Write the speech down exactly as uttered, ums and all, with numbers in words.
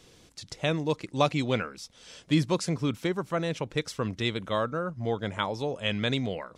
to ten look- lucky winners. These books include favorite financial picks from David Gardner, Morgan Housel, and many more.